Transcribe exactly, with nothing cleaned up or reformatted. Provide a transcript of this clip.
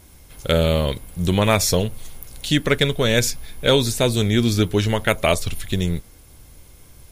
uh, de uma nação que, para quem não conhece, é os Estados Unidos depois de uma catástrofe que nem